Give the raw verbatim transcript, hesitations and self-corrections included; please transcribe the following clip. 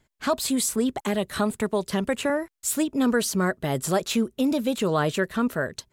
helps you sleep at a comfortable temperature. Sleep Number Smart Beds let you individualize your comfort